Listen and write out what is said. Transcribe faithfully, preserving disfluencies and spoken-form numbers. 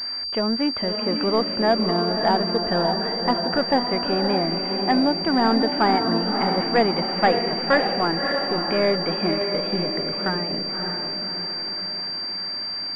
Jonesy took his little snub nose out of the pillow as the professor came in and looked around defiantly as if ready to fight the first one who dared to hint that he had been crying.